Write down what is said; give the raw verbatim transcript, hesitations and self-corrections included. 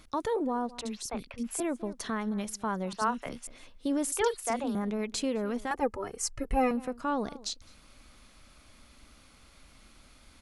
Although Walter spent considerable time in his father's office, he was still studying under a tutor with other boys, preparing for college.